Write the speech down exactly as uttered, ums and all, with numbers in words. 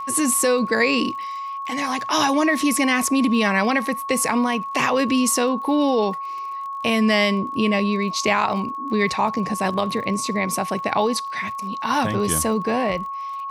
this is so great. And they're like, oh, I wonder if he's going to ask me to be on. I wonder if it's this. I'm like, that would be so cool. And then, you know, you reached out and we were talking because I loved your Instagram stuff. Like that always cracked me up. Thank it was you. so good.